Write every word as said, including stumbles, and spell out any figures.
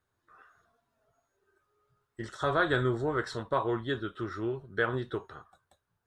Il travaille à nouveau avec son parolier de toujours, Bernie Taupin.